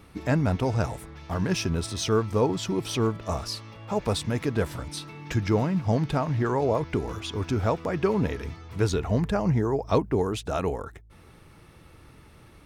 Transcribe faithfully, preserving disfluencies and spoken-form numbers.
and mental health. Our mission is to serve those who have served us. Help us make a difference. To join Hometown Hero Outdoors or to help by donating, visit hometown hero outdoors dot org.